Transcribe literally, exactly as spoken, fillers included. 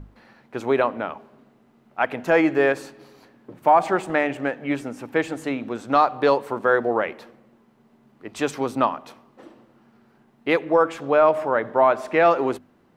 because we don't know. I can tell you this, phosphorus management using sufficiency was not built for variable rate. It just was not. It works well for a broad scale. It was